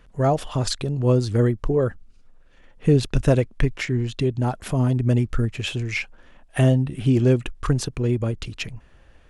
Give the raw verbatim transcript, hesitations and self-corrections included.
Ralph Hoskin was very poor. His pathetic pictures did not find many purchasers, and he lived principally by teaching.